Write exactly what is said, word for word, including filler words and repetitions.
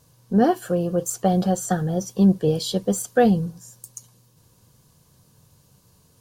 Murphy would spend her summers in Beersheba Springs.